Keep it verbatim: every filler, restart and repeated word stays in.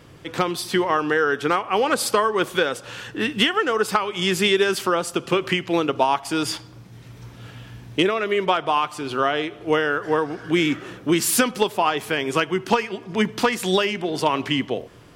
it comes to our marriage. And I, I want to start with this. Do you ever notice how easy it is for us to put people into boxes? You know what I mean by boxes, right? Where where we we simplify things, like we play, we place labels on people.